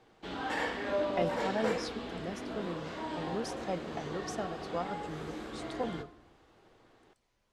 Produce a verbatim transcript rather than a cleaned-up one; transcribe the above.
Elle travaille ensuite en astronomie en Australie à l'observatoire du mont Stromlo.